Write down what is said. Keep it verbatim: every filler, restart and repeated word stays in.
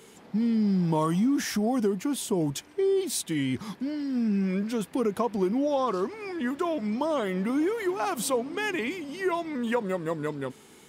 Mmm, are you sure they're just so tasty? Mmm, just put a couple in water. Mmm, you don't mind, do you? You have so many. Yum, yum, yum, yum, yum, yum.